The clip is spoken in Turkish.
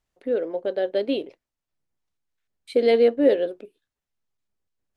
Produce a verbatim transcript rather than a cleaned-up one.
Yapıyorum, o kadar da değil. Bir şeyler yapıyoruz.